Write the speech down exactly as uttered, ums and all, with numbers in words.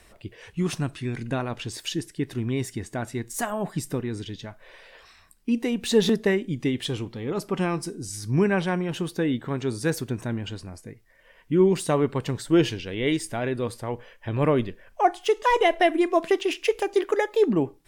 Już napierdala przez wszystkie trójmiejskie stacje całą historię z życia. I tej przeżytej, i tej przerzutej. Rozpoczynając z młynarzami o szóstej i kończąc ze studentami o szesnastej. Już cały pociąg słyszy, że jej stary dostał hemoroidy. Od czytania pewnie, bo przecież czyta tylko na kiblu.